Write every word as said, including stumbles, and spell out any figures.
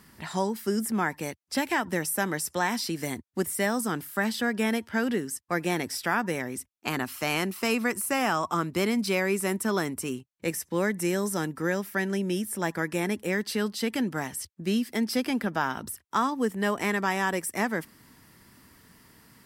Whole Foods Market. Check out their Summer Splash event with sales on fresh organic produce, organic strawberries, and a fan favorite sale on Ben and Jerry's and Talenti. Explore deals on grill-friendly meats like organic air-chilled chicken breast, beef and chicken kebabs, all with no antibiotics ever.